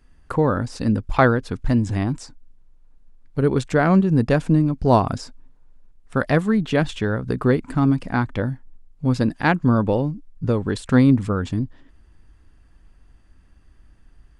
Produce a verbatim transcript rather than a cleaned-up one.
chorus in The Pirates of Penzance, but it was drowned in the deafening applause, for every gesture of the great comic actor was an admirable, though restrained version